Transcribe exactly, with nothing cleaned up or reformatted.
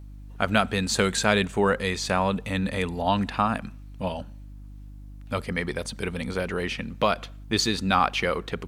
I've not been so excited for a salad in a long time. Well, okay, maybe that's a bit of an exaggeration, but this is nacho typical.